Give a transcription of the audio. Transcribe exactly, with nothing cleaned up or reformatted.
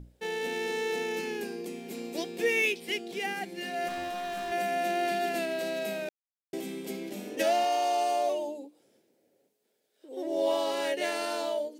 we'll be together. No one else.